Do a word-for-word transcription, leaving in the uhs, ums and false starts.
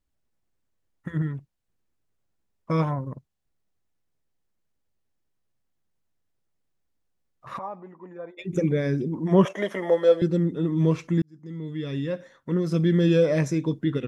हम्म, हाँ हाँ हाँ। हाँ बिल्कुल यार, यही चल रहा है मोस्टली फिल्मों में अभी तो। मोस्टली जितनी मूवी आई है उनमें सभी में ये ऐसे ही कॉपी कर